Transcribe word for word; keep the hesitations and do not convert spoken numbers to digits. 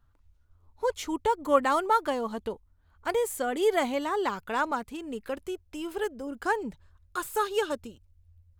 હું છૂટક ગોડાઉનમાં ગયો હતો અને સડી રહેલા લાકડામાંથી નીકળતી તીવ્ર દુર્ગંધ અસહ્ય હતી.